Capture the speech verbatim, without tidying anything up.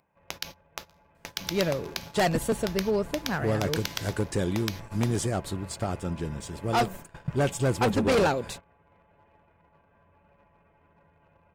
you know, genesis of the whole thing, Mariano? Well, I could I could tell you, I mean, it's the absolute start on Genesis. Well, of, let's let's watch the bailout.